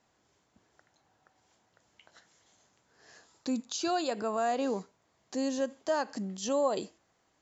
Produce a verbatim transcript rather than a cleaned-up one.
ты че я говорю ты же так джой